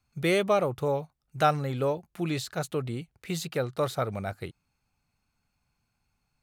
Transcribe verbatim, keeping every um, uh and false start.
बे बारावथ दाननैल police custody physical torture मोनाखै